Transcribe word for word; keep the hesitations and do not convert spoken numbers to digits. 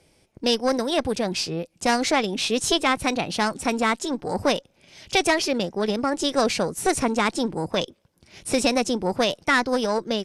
美国农业部证实，将率领十七家参展商参加进博会，这将是美国联邦机构首次参加进博会。此前的进博会大多由美